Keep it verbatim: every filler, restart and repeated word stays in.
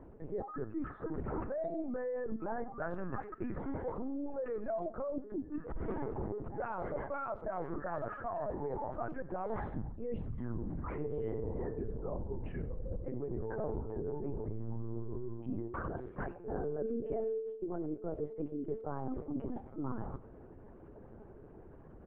He's insane, man. Black Dynamite. He's super cool and no coat. Five thousand dollar car with a hundred dollar suit. You're stupid. It's awful true. And when it comes to the meeting, you're just like a lucky guess. One of your brothers thinking goodbye and get a smile.